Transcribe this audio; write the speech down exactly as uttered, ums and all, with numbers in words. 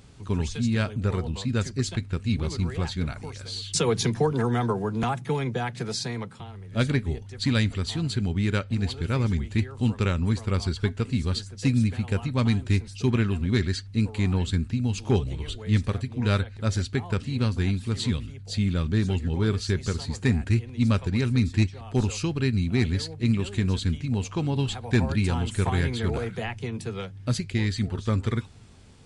psicología de reducidas expectativas inflacionarias. Agregó, si la inflación se moviera inesperadamente contra nuestras expectativas, significativamente sobre los niveles en que nos sentimos cómodos, y en particular las expectativas de inflación, si las vemos moverse persistente y materialmente por sobre niveles en los que nos sentimos cómodos, tendríamos que reaccionar. Así que es importante recordar